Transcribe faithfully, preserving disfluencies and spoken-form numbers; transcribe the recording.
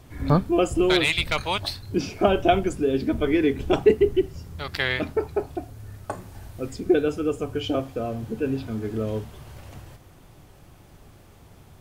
Hm? Was ist los? Dein Heli kaputt? Ja, der Tank ist leer, ich repariere den gleich. Okay. Und super, dass wir das noch geschafft haben. Hätte er nicht dran geglaubt.